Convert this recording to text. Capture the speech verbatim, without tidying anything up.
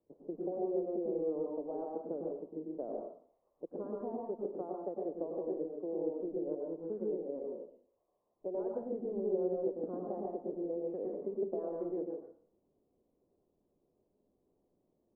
before the S B A rules allow the coach to do so. The contact with the prospect resulted in the school receiving us recruiting advantage. In our decision, we noted that contacts of this nature exceed the boundaries of